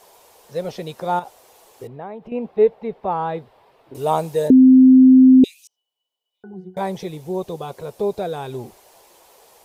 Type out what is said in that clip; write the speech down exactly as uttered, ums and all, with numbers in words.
זה מה שנקרא The nineteen fifty-five London. המוזיקאים שליוו אותו בהקלטות הללו